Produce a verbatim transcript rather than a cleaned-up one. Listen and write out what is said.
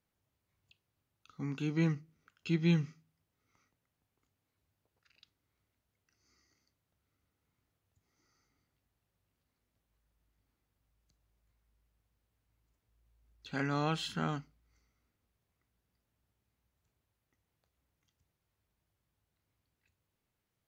Komm, gib ihm. Gib ihm. Teller.